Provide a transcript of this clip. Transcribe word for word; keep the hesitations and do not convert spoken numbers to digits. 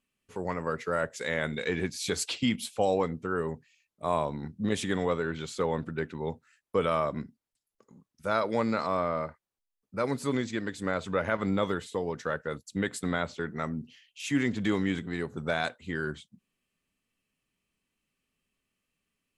for one of our tracks, and it, it just keeps falling through. Um, Michigan weather is just so unpredictable, but um, that one, uh, that one still needs to get mixed and mastered, but I have another solo track that's mixed and mastered, and I'm shooting to do a music video for that here